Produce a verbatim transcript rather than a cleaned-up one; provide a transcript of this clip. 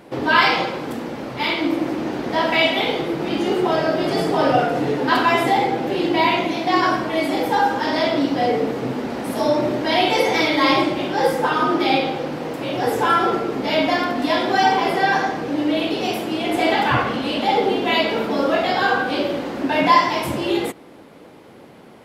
Why? And the pattern which you follow, which is followed. A person feels bad in the presence of other people. So when it is analyzed, it was found that it was found that the young boy has a humiliating experience at a party. Later he tried to forward about it, but the experience